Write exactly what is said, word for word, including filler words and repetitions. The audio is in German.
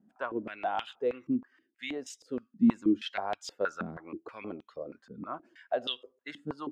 darüber nachdenken, wie es zu diesem Staatsversagen kommen konnte. Ne? Also ich versuche